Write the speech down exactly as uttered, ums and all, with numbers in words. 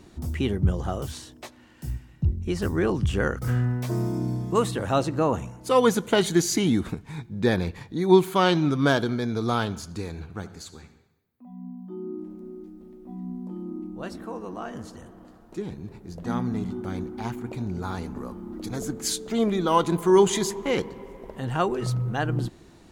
Peter Milhouse. He's a real jerk. Wooster, how's it going? It's always a pleasure to see you, Danny. You will find the madam in the lion's den right this way. Why's it called the lion's den? Den is dominated by an African lion roach and has an extremely large and ferocious head. And how is Madam's